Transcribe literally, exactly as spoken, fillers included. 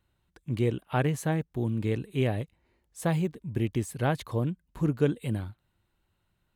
ᱜᱮᱞᱟᱨᱮᱥᱟᱭ ᱯᱩᱱᱜᱮᱞ ᱮᱭᱟᱭ ᱥᱟᱹᱦᱤᱛ ᱵᱨᱤᱴᱤᱥ ᱨᱟᱡᱽ ᱠᱷᱚᱱ ᱯᱷᱩᱨᱜᱟᱹᱞ ᱮᱱᱟ ᱾